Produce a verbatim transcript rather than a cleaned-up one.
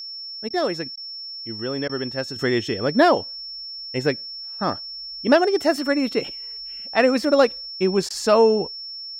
Like, no. He's like, you've really never been tested for A D H D? I'm like, no. And he's like, huh, you might want to get tested for A D H D. And it was sort of like, it was so